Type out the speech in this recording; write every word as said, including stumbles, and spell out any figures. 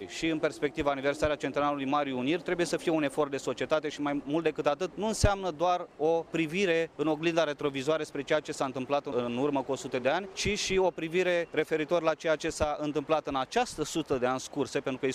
Și în perspectiva aniversarea Centenarului Marii Uniri trebuie să fie un efort de societate și mai mult decât atât nu înseamnă doar o privire în oglinda retrovizoare spre ceea ce s-a întâmplat în urmă cu o sută de ani, ci și o privire referitor la ceea ce s-a întâmplat în această sută de ani scurse, pentru că